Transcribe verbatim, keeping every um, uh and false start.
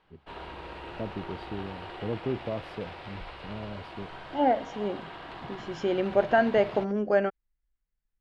Capito, sì, però poi passa. Eh, sì. Eh sì, sì, sì, sì, l'importante è comunque non